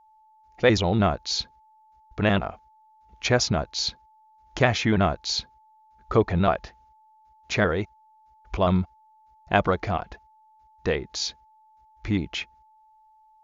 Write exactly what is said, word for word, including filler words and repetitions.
hazelnuts, banana, chestnuts, cashew nuts, coconut, cherry, plum, apricot, dates, peach.